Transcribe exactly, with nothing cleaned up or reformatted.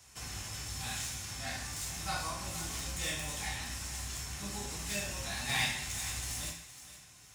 Đây, chúng ta có công cụ thống kê mô tả. Công cụ thống kê mô tả này